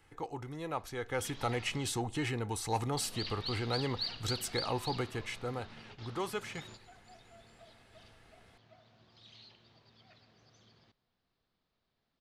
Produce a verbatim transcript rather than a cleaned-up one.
Jako odměna při jakési taneční soutěži nebo slavnosti, protože na něm v řecké alfabetě čteme, kdo ze všech...